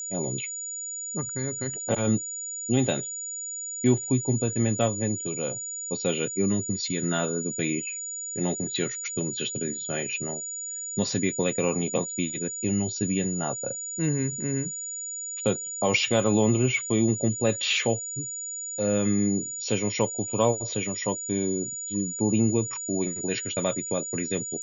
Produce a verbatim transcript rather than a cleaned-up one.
em Londres. Ok, ok. Ahm, no entanto, eu fui completamente à aventura, ou seja, eu não conhecia nada do país, eu não conhecia os costumes, as tradições, não, não sabia qual é que era o nível de vida, eu não sabia nada. Uhum, uhum. Portanto, ao chegar a Londres foi um completo choque, ahm, seja um choque cultural, seja um choque de, de língua, porque o inglês que eu estava habituado, por exemplo,